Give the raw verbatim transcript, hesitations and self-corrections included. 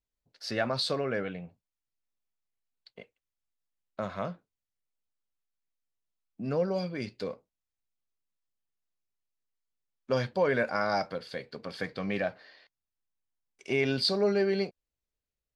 Se llama Solo Leveling. Eh, Ajá. ¿No lo has visto? Los spoilers. Ah, perfecto, perfecto. Mira, el Solo Leveling.